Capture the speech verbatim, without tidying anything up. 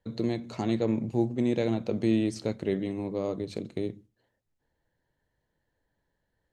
तुम्हें खाने का भूख भी नहीं रखना तब भी इसका क्रेविंग होगा आगे चल के।